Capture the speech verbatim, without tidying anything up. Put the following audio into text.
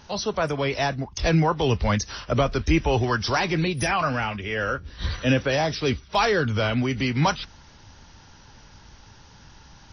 Also, by the way, add more, ten more bullet points about the people who are dragging me down around here. And if they actually fired them, we'd be much